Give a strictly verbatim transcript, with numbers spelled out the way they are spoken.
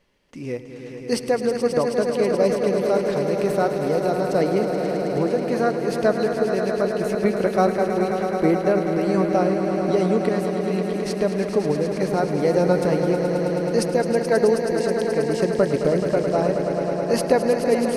है। इस टैबलेट को डॉक्टर की एडवाइस के अनुसार खाने के साथ लिया जाना चाहिए। भोजन के साथ इस टैबलेट को लेने पर किसी भी प्रकार का कोई पेट दर्द नहीं होता है, या यूँ कह सकते हैं कि इस टैबलेट को भोजन के साथ लिया जाना चाहिए। इस टैबलेट का डोज पेशेंट की कंडीशन पर डिपेंड करता है। इस टैबलेट का यूज